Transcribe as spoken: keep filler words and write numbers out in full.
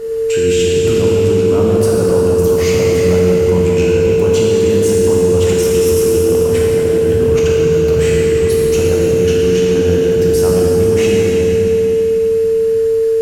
Oczywiście dużo używamy celowo droższego filmu chodzi, że płacimy więcej, ponieważ często stosujemy oświetlenie niego szczególne, to się po prostu przejawia mniejsze zużycie energii, tym samym nie musimy